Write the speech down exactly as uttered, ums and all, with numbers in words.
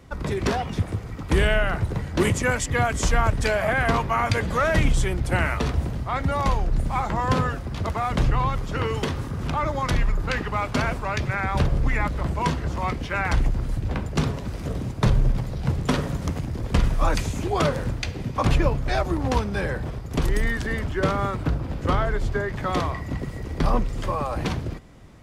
Up to Dutch? Yeah, we just got shot to hell by the Greys in town. I know. I heard about Sean too. I don't want to even think about that right now. We have to focus on Jack. I swear, I'll kill everyone there. Easy, John. Try to stay calm. I'm fine.